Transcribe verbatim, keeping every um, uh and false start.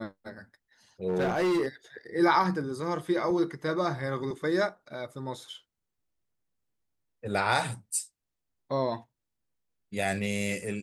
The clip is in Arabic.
في أوه. أي في إيه العهد اللي ظهر فيه أول كتابة هيروغليفية آه، في مصر؟ العهد. اه. يعني